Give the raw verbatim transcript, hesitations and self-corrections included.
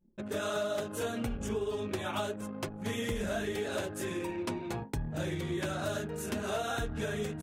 جمعت في هيئة هيأتها كي